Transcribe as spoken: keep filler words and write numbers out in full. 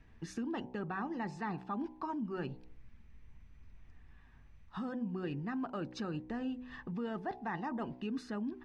Sứ mệnh tờ báo là giải phóng con người. Hơn mười năm ở trời Tây, vừa vất vả lao động kiếm sống,